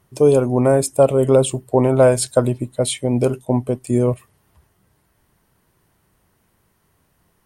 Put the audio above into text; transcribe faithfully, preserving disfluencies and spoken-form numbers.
El incumplimiento de alguna de estas reglas supone la descalificación del competidor.